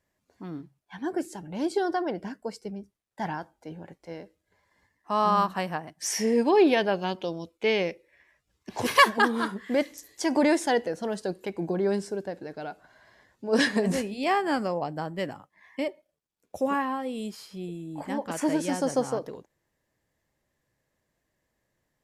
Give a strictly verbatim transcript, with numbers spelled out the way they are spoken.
うん、山口さんも練習のために抱っこしてみたらって言われて、はあ、うん、はいはい。すごい嫌だなと思って、めっちゃゴリ押しされてる。その人結構ゴリ押しするタイプだから。もう嫌なのはなんでな？え、怖いし、なんかあったら嫌だなってこと。